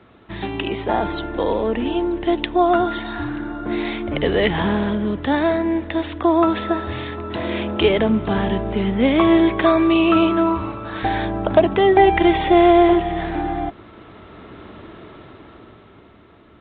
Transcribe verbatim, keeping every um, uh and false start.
Quizás por impetuosa he dejado tantas cosas que eran parte del camino, parte de crecer.